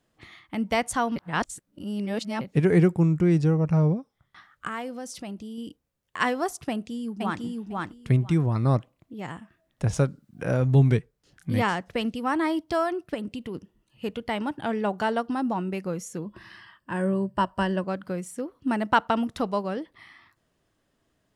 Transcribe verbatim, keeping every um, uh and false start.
And that's how এইটো এইটো কোনটো এজৰ কথা হ'ব? I was twenty I was twenty-one. twenty-one ত? Yeah. That's at uh, Bombay. Next. Yeah, twenty-one I turned twenty-two. হেতু টাইমত আৰু লগালগ মই বম্বে গৈছোঁ আৰু পাপাৰ লগত গৈছোঁ, মানে পাপা মোক থ'ব গ'ল।